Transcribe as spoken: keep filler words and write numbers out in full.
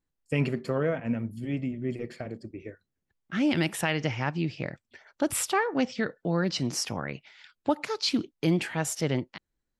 Thank you, Victoria. And I'm really, really excited to be here. I am excited to have you here. Let's start with your origin story. What got you interested in